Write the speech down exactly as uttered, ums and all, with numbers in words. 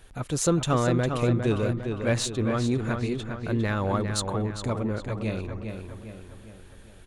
After some time I came thither, dressed in my new habit, and now I was called governor again.